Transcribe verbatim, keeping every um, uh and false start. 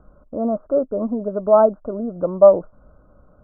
In escaping, he was obliged to leave them both.